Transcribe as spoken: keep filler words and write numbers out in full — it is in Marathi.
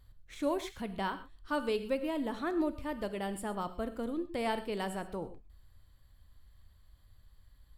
शोषखड्डा हा वेगवेगळ्या लहान मोठ्या दगडांचा वापर करून तयार केला जातो.